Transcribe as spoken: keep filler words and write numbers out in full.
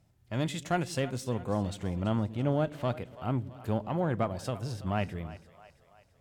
And then she's trying to save this little girl in this dream, and I'm like, you know what? Fuck it. I'm go- I'm worried about myself. This is my dream.